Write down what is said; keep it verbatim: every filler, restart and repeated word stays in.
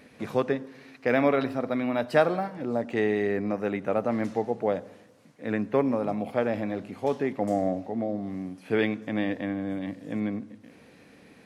Quijote, queremos realizar también una charla en la que nos deleitará también un poco pues, el entorno de las mujeres en el Quijote y cómo, cómo se ven en, en, en,